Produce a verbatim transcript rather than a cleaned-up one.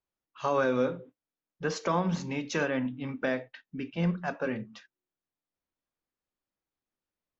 However, the storm's nature and impact became apparent.